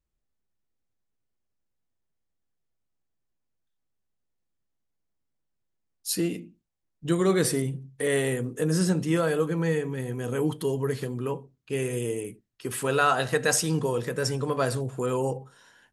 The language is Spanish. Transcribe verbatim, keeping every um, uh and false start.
Sí, yo creo que sí. Eh, en ese sentido, hay algo que me, me, me re gustó, por ejemplo, que, que fue la, el G T A cinco. El G T A cinco me parece un juego